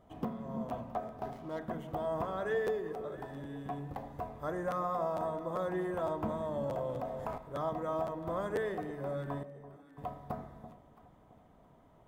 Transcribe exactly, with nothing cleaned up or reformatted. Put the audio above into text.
Krishna Krishna Hare Hare Hare Ram Hare Rama Ram Ram Hare Hare